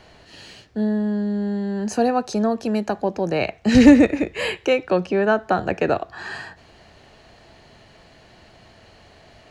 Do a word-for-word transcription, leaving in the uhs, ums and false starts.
うーんそれは昨日決めたことで結構急だったんだけど